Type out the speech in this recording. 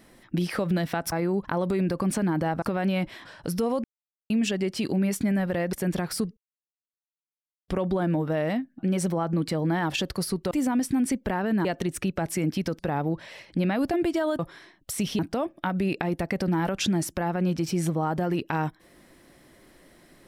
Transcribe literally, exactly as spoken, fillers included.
výchovné fackajú alebo im dokonca nadávakovanie z dôvodu tým, že deti umiestnené v rehab centrách sú problémové, nezvládnutelné a všetko sú to tí zamestnanci práve na psychiatrickí pacienti, to právu. Nemajú tam byť ale psychiatri, aby aj takéto náročné správanie detí zvládali a